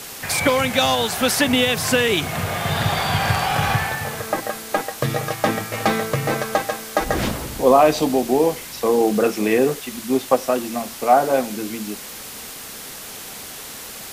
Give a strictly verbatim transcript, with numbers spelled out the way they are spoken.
Scoring goals for Sydney F C. Olá, eu sou o Bobô, sou brasileiro, tive duas passagens na Austrália em dois mil e dezesseis.